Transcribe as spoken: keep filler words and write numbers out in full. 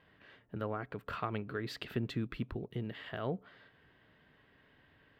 and the lack of common grace given to people in hell.